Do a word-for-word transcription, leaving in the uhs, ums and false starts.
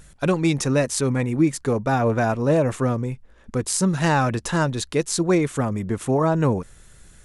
I don't mean to let so many weeks go by without a letter from me, but somehow the time just gets away from me before I know it.